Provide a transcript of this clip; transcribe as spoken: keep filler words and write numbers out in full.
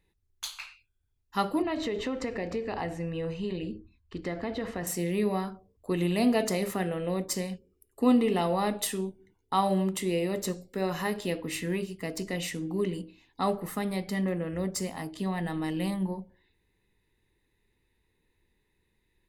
Hakuna chochote katika azimio hili kitakachofasiriwa kulilenga taifa lolote, kundi la watu au mtu yeyote kupewa haki ya kushiriki katika shughuli au kufanya tendo lolote akiwa na malengo